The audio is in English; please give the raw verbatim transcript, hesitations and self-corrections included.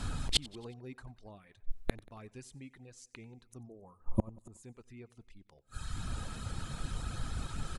He willingly complied, and by this meekness gained the more on the sympathy of the people.